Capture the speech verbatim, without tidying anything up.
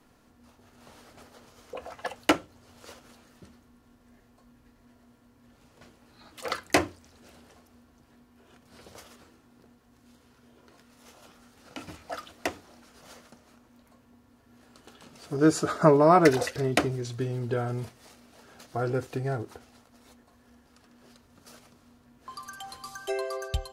So this, a lot of this painting is being done by lifting out.